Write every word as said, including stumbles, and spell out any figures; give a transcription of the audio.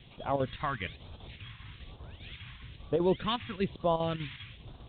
our target. They will constantly spawn